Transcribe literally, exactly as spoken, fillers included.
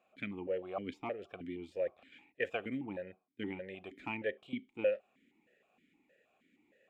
kind of the way we always thought it was going to be. It was like, if they're going to win, they're going to need to kind of keep the